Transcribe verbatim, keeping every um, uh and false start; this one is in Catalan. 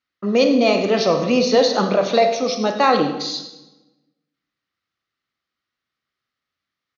Normalment negres o grises amb reflexos metàl·lics.